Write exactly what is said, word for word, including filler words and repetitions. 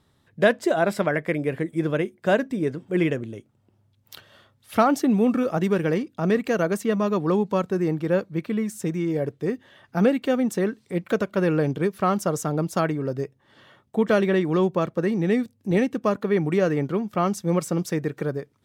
Dutch அரச வழக்கறிஞர்கள் இதுவரை கருத்து ஏதும் வெளியிடவில்லை. பிரான்சின் மூன்று அதிபர்களை அமெரிக்கா ரகசியமாக உளவு பார்த்தது என்கிற விக்கிலீக்ஸ் செய்தியை அடுத்து அமெரிக்காவின் செயல் ஏற்கத்தக்கதல்ல என்று பிரான்ஸ் அரசாங்கம் சாடியுள்ளது. கூட்டாளிகளை உளவு பார்ப்பதை நினைவு நினைத்து பார்க்கவே முடியாது என்றும் பிரான்ஸ் விமர்சனம் செய்திருக்கிறது.